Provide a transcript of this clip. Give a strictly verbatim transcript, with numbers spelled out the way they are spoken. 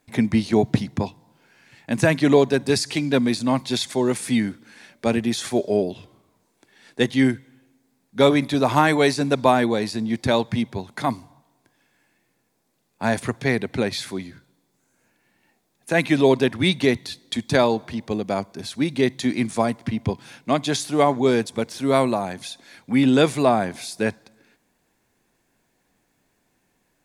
can be your people. And thank you, Lord, that this kingdom is not just for a few, but it is for all. That you go into the highways and the byways and you tell people, come, I have prepared a place for you. Thank you, Lord, that we get to tell people about this. We get to invite people, not just through our words, but through our lives. We live lives that